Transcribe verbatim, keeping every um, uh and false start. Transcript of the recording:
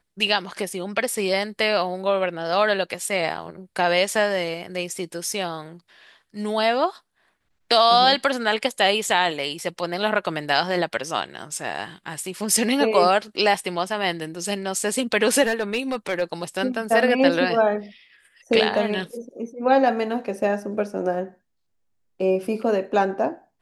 digamos que si un presidente o un gobernador o lo que sea, un cabeza de, de institución nuevo, todo el Ujú. personal que está ahí sale y se ponen los recomendados de la persona. O sea, así funciona en Sí, Ecuador, lastimosamente. Entonces, no sé si en Perú será lo mismo, pero como están sí, tan cerca, también tal es vez. igual. Sí, también Claro. es, es igual a menos que seas un personal eh, fijo de planta.